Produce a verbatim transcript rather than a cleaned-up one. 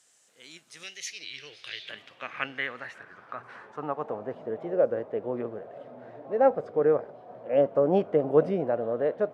自分で好きに色を変えたりとか判例を出したりとか、そんなこともできてる地図がだいたいごびょうぐらいできる。でなおかつこれは、えー、と にてんごジー になるのでちょっと